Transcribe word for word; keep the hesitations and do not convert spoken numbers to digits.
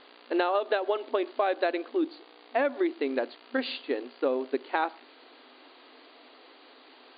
And now of that one point five, that includes everything that's Christian, so the Catholic.